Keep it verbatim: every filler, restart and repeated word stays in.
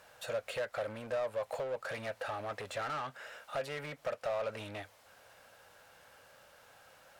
ਸੁਰੱਖਿਆ ਕਰਮੀ ਦਾ ਵੱਖੋ ਵੱਖਰੀਆਂ ਥਾਵਾਂ 'ਤੇ ਜਾਣਾ ਅਜੇ ਵੀ ਪੜਤਾਲ ਅਧੀਨ ਹੈ।